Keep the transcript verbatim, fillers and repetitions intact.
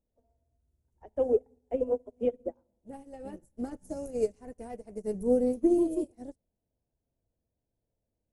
اسوي اي موقف يخدع. لا لا ما ما تسوي الحركه هذه حقت البوري عرفت